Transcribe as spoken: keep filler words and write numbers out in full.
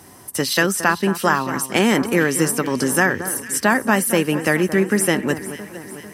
to show-stopping flowers and irresistible desserts, start by saving thirty-three percent with